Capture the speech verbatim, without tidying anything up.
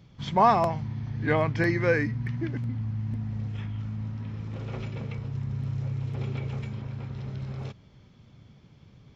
Smile, you're on T V.